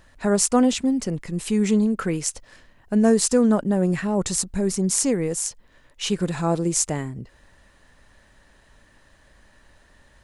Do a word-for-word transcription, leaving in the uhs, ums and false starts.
Her astonishment and confusion increased, and though still not knowing how to suppose him serious, she could hardly stand.